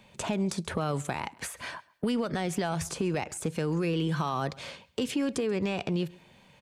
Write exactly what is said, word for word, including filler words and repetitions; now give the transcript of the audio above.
ten to twelve reps. We want those last two reps to feel really hard. If you're doing it and you've